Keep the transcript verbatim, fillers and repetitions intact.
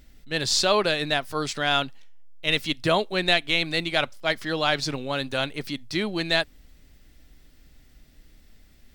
Minnesota in that first round. And if you don't win that game, then you got to fight for your lives in a one and done. If you do win that,